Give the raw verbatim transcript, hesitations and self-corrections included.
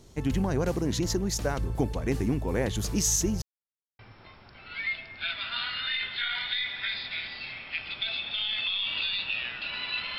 de maior abrangência no estado, com quarenta e um colégios e seis